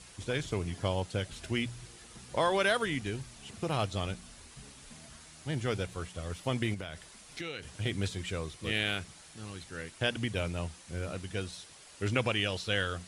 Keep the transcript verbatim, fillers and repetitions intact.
So when you call, text, tweet, or whatever you do, just put odds on it. I enjoyed that first hour. It's fun being back. Good. I hate missing shows. But yeah, not always great. Had to be done, though, uh, because there's nobody else there.